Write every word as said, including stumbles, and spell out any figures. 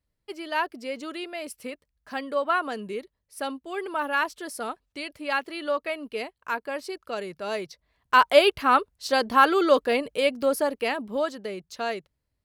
जिलाक जेजुरीमे स्थित खण्डोबा मन्दिर सम्पूर्ण महाराष्ट्रसँ तीर्थयात्रीलोकनिकेँ आकर्षित करैत अछि आ एहिठाम श्रद्धालुलोकनि एक दोसरकेँ भोज दैत छथि।